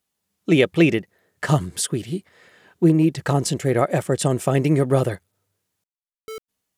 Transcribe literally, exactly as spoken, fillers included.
Leah pleaded. "Come, sweetie. We need to concentrate our efforts on finding your brother."